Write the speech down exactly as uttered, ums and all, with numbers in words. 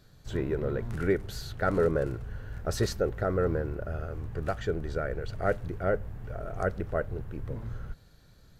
You know, like grips, cameramen, assistant cameramen, um, production designers, art, art, uh, art department people.